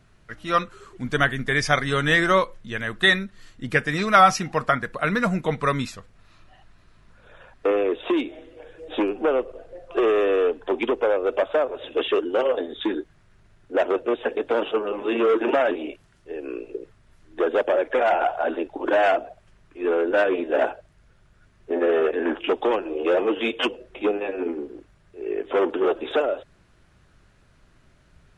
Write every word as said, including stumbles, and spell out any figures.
región, un tema que interesa a Río Negro y a Neuquén, y que ha tenido un avance importante, al menos un compromiso. Eh, sí, sí, bueno, eh, un poquito para repasar la situación, ¿no? Es decir, las represas que están sobre el río del Mari, en, de allá para acá, Alecurá, Piedra del Águila, eh, el Chocón y Arroyito, tienen, eh, fueron privatizadas.